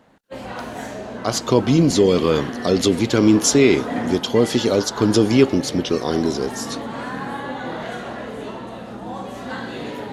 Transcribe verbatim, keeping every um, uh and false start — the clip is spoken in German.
Ascorbinsäure, also Vitamin C, wird häufig als Konservierungsmittel eingesetzt.